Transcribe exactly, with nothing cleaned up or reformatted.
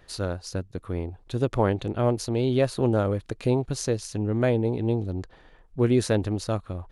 "Sir," said the Queen, "to the point, and answer me yes or no. If the king persists in remaining in England, will you send him succor?"